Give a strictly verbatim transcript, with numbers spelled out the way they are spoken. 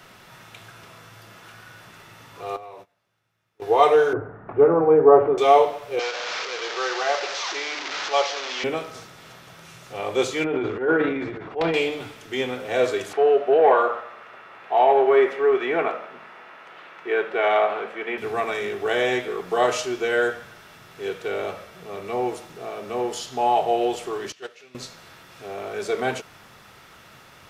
Um, the water generally rushes out at, at a very rapid speed, flushing the unit. Uh, this unit is very easy to clean, being it has a full bore all the way through the unit. It, uh, if you need to run a rag or brush through there, it uh, uh, no, uh, no small holes for restrictions. Uh, as I mentioned,